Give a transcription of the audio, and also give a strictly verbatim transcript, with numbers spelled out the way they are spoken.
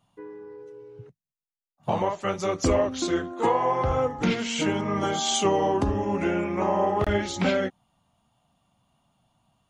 All my friends are toxic, all ambitionless, so rude and always negative.